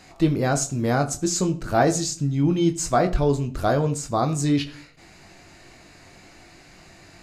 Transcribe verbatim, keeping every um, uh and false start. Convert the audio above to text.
dem ersten März bis zum dreißigsten Juni zweitausenddreiundzwanzig